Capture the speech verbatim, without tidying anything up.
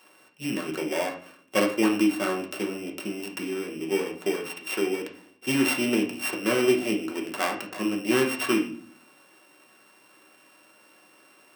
You know the law. But if one be found killing a king's deer in the royal forest of Sherwood, he or she may be summarily hanged when caught upon the nearest tree.